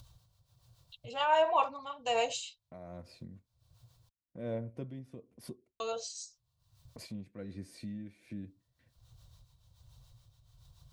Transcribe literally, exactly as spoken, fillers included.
Já eu moro no Nordeste. Ah, sim. É, também sou, sou Os- assim, de praia de Recife.